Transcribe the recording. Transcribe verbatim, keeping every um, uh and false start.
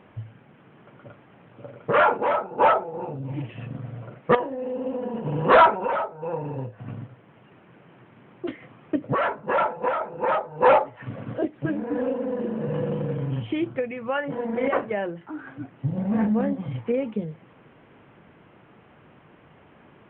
Kika, det var en spegel. Det var en spegel.